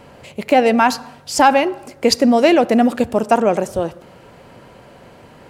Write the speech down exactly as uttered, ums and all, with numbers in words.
Es que además saben que este modelo tenemos que exportarlo al resto de España.